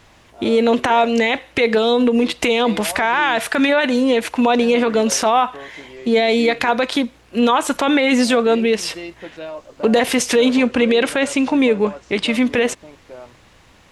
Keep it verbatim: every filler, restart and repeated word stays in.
E não tá, né, pegando muito tempo. Fica, ah, fica meia horinha, fica uma horinha jogando só. E aí acaba que, nossa, eu tô há meses jogando isso. O Death Stranding, o primeiro foi assim comigo. Eu tive impressão.